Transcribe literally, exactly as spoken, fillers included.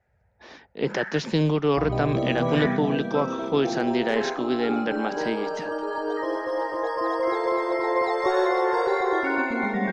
Eta testuinguru horretan erakunde publikoak jo izan dira eskubideen bermatzailetzat.